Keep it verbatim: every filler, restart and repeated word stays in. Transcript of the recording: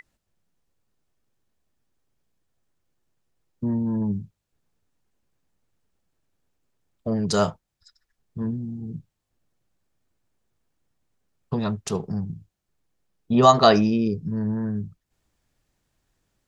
음, 공자. 음, 동양 쪽. 음. 이완과 이. 음,